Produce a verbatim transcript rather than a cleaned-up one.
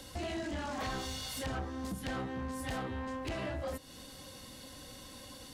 You know how. Snow, snow, snow.